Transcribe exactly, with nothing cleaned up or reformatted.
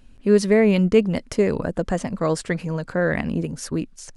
He was very indignant, too, at the peasant girls drinking liqueur and eating sweets.